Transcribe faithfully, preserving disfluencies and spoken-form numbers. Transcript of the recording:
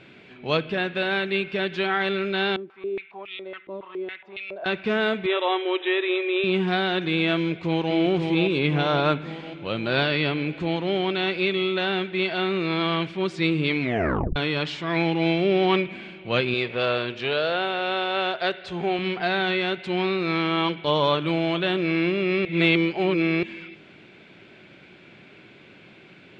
وكذلك جعلنا في كل قرية أكابر مجرميها ليمكروا فيها وما يمكرون إلا بأنفسهم وما يشعرون وإذا جاءتهم آية قالوا لن نؤمن